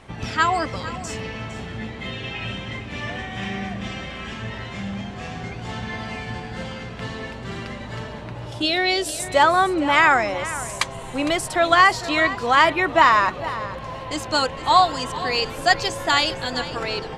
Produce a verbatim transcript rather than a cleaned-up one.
Powerboat. Here is Stella Maris. We missed her last year. Glad you're back. This boat always creates such a sight on the parade.